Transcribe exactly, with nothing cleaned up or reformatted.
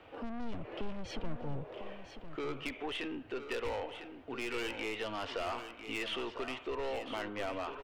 흠이 없게 하시려고 그 기쁘신 뜻대로 우리를 예정하사 예수 그리스도로 말미암아